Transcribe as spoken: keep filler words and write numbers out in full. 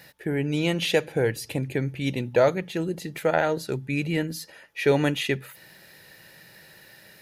Pyrenean Shepherds can compete in dog agility trials, obedience, showmanship.